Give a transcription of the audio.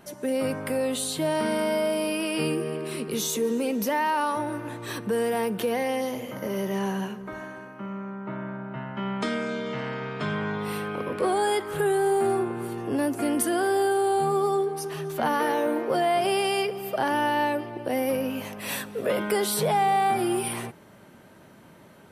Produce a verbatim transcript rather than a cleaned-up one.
Ricochet, you shoot me down, but I get up. Bulletproof, nothing to lose. Fire away, fire away. Ricochet.